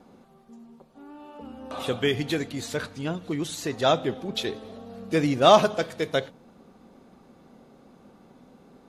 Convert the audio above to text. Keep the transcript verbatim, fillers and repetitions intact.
शबे हिजर की सख्तियां कोई उससे जाके पूछे, तेरी राह तकते तक